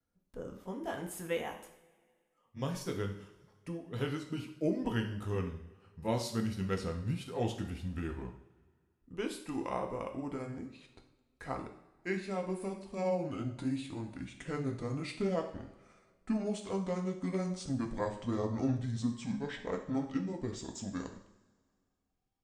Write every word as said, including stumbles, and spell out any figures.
Bewundernswert. Meisterin, du hättest mich umbringen können. Was, wenn ich dem Messer nicht ausgewichen wäre? Bist du aber, oder nicht? Kalle, ich habe Vertrauen in dich und ich kenne deine Stärken. Du musst an deine Grenzen gebracht werden, um diese zu überschreiten und immer besser zu werden.